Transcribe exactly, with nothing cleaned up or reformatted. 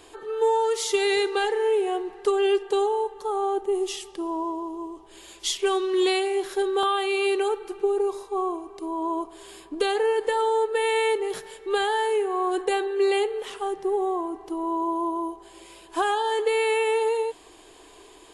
موشي مريم تلتو قادشتو شلوم ليخ معينو تبرخوتو دردا ومينخ ما يودم لن حدوتو هاني